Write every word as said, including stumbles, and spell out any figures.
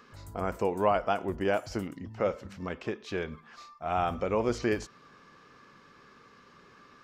And I thought, right, that would be absolutely perfect for my kitchen. Um, but obviously it's